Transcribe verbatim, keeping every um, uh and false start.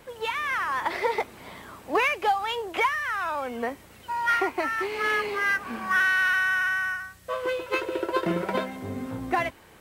Yeah! We're going down! Got it.